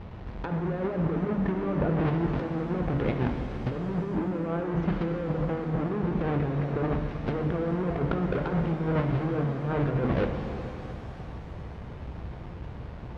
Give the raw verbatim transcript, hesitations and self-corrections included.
Abdoulaye Wade multinoɗo Abdoulaye sallallahu to ena ɗum ina wawi sifirede hoore muɗum tagata ɗon ene tawanno ko kanko addino ndiyam haga ɗon ɗo